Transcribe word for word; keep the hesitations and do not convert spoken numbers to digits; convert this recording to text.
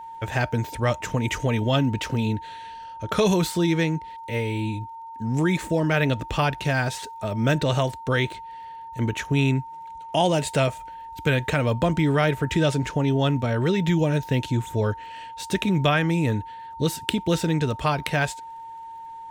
have happened throughout twenty twenty-one between a co-host leaving, a reformatting of the podcast, a mental health break in between, all that stuff. It's been a kind of a bumpy ride for two thousand twenty-one, but I really do want to thank you for sticking by me and listen, keep listening to the podcast.